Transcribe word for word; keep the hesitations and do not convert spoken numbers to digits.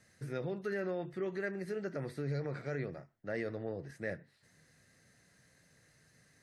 ですね、本当にあの、プログラミングするんだったらもう数百万かかるような内容のものをですね、